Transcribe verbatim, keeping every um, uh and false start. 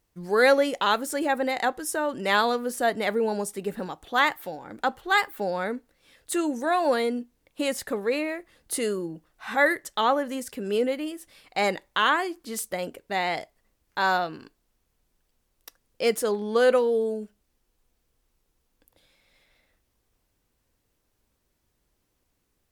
really obviously having that episode, now all of a sudden everyone wants to give him a platform, a platform to ruin his career, to hurt all of these communities. And I just think that um, it's a little...